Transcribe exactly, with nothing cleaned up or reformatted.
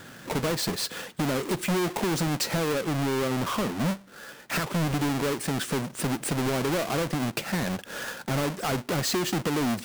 basis. You know, if you're causing terror in your own home, how can you be doing great things for, for, the, for the wider world? I don't think you can. And I, I, I seriously believe